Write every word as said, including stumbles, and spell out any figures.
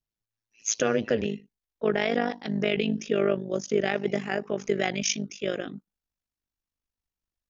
Historically, Kodaira embedding theorem was derived with the help of the vanishing theorem.